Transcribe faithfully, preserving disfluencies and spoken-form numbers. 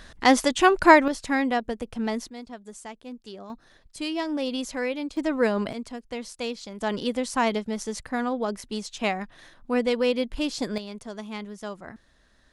As the trump card was turned up at the commencement of the second deal, two young ladies hurried into the room and took their stations on either side of Missus Colonel Wugsby's chair, where they waited patiently until the hand was over.